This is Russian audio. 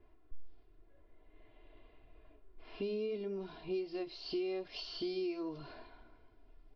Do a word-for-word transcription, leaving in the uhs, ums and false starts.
фильм изо всех сил